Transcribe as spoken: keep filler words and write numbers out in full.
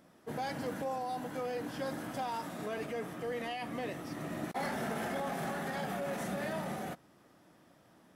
We're back to a full. I'm gonna go ahead and shut the top and let it go for three and a half minutes. All right, we're going for three and a half minutes now.